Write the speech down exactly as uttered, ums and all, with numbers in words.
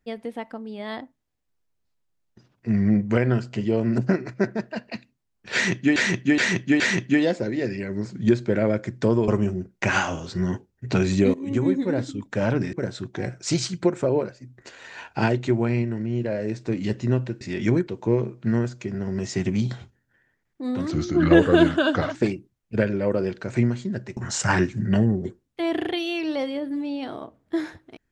Y es de esa comida. Mm, Bueno, es que yo, no- yo, yo, yo, yo ya sabía, digamos, yo esperaba que todo forme un caos, ¿no? Entonces yo, yo voy por azúcar, de, por azúcar. Sí, sí, por favor, así. Ay, qué bueno, mira esto. Y a ti no te decía, yo voy, tocó, no es que no me serví. Entonces, la hora del Mm. café, era la hora del café, imagínate con sal, no. Terrible, Dios mío.